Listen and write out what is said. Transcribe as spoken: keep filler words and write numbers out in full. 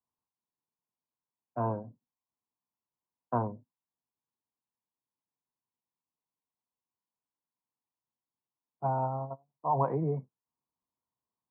À. À. À, ông gợi ý đi.